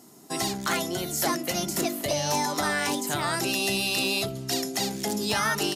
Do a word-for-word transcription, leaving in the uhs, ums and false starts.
I need something to fill my tummy. Yummy.